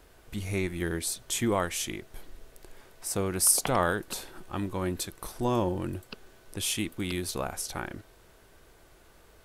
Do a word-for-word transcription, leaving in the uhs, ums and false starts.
behaviors to our sheep. So to start, I'm going to clone the sheep we used last time.